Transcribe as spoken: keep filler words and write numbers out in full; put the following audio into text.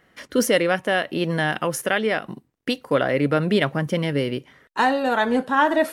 Tu sei arrivata in Australia piccola, eri bambina, quanti anni avevi? Allora, mio padre